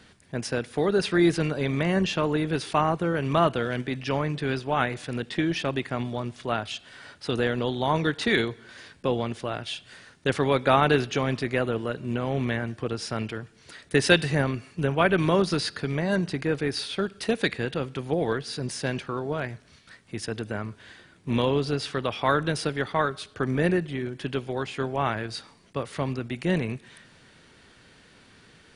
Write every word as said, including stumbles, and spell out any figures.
and said, "For this reason a man shall leave his father and mother and be joined to his wife, and the two shall become one flesh. So they are no longer two, but one flesh. Therefore what God has joined together, let no man put asunder." They said to him, "Then why did Moses command to give a certificate of divorce and send her away?" He said to them, "Moses, for the hardness of your hearts, permitted you to divorce your wives, but from the beginning